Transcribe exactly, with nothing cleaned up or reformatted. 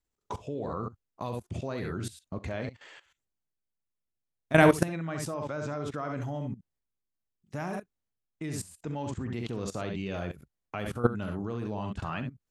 core of players, okay? And I was thinking to myself as I was driving home, that is the most ridiculous idea I've, I've heard in a really long time.